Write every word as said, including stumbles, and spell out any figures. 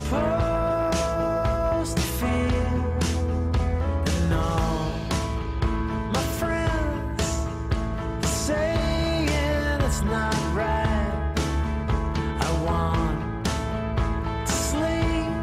First fear, and all my friends saying it's not right. I want to sleep